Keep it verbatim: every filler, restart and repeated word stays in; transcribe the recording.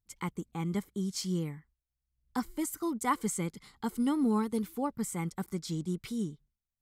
at the end of each year. A fiscal deficit of no more than four percent of the G D P.